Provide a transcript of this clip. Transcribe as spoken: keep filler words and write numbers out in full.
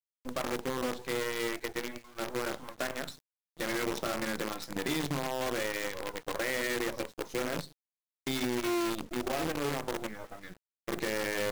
un par de pueblos que, que tienen unas buenas montañas, y a mí me gusta también el tema del senderismo, de, o de correr y hacer excursiones, y igual le doy una oportunidad también, porque